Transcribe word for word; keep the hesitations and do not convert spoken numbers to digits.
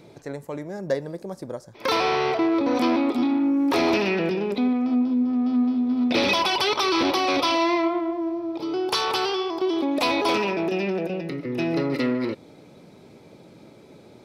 Kecilin volumenya, dynamicnya masih berasa.